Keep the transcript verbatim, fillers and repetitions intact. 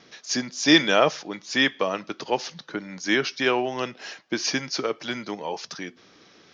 Sind Sehnerv und Sehbahn betroffen, können Sehstörungen bis hin zur Erblindung auftreten.